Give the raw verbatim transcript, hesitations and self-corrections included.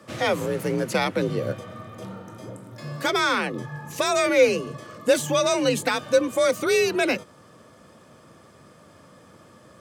everything that's happened here. Come on, follow me. This will only stop them for three minutes.